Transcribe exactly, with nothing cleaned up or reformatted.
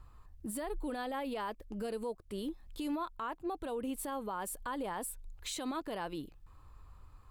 जर कुणाला यात गर्वोक्ती किंवा आत्मप्रौढीचा वास आल्यास क्षमा करावी.